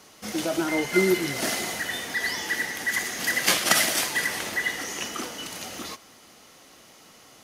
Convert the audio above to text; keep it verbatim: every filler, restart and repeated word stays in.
Tingkat naruh ini.